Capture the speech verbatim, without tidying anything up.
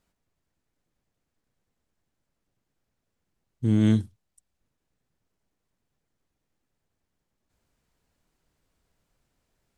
امم.